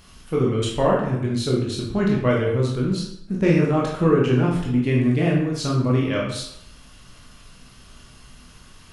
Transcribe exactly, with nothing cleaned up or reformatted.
for the most part, have been so disappointed by their husbands that they have not courage enough to begin again with somebody else.